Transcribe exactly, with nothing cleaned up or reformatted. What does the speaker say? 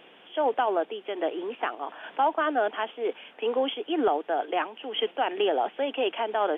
受到了地震的影响哦，包括呢，它是评估是一楼的梁柱是断裂了，所以可以看到的